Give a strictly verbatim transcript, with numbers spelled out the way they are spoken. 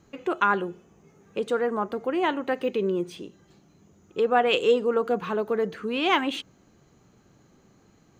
একটু আলু এঁচড়ের মতো করেই আলুটা কেটে নিয়েছি। এবারে এইগুলোকে ভালো করে ধুয়ে আমি